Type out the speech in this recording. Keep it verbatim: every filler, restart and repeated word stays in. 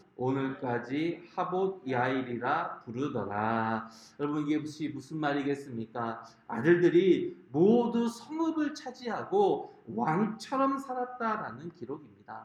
오늘까지 하봇 야일이라 부르더라. 여러분 이게 무슨 말이겠습니까? 아들들이 모두 성읍을 차지하고 왕처럼 살았다라는 기록입니다.